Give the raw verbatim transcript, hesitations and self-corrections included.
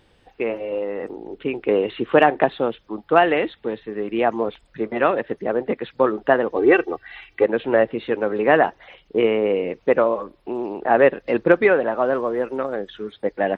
que, en fin, que si fueran casos puntuales, pues diríamos primero, efectivamente, que es voluntad del gobierno, que no es una decisión obligada. Eh, pero, a ver, el propio delegado del gobierno en sus declaraciones